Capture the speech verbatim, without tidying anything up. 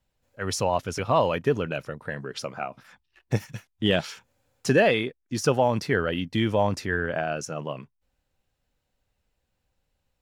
every so often it's like, oh, I did learn that from Cranbrook somehow. Yeah. Today, you still volunteer, right? You do volunteer as an alum.